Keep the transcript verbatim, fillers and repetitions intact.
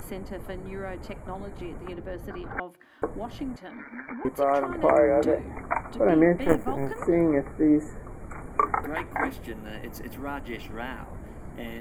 Centre for Neurotechnology at the University of Washington. What's it trying to do? What I'm interested in seeing if these... Great question. Uh, it's, it's Rajesh Rao. And